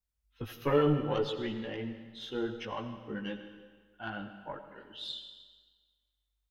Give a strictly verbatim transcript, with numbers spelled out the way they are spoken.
The firm was renamed Sir John Burnet and Partners.